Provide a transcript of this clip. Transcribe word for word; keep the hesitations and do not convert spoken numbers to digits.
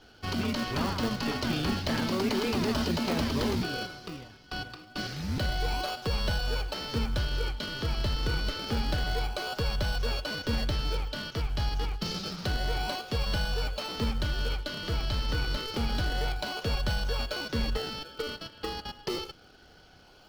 Please welcome to Team Family Remix in Cambodia.